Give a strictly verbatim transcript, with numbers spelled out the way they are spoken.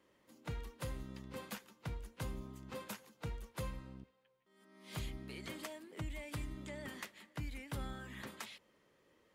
Bilirəm ürəyində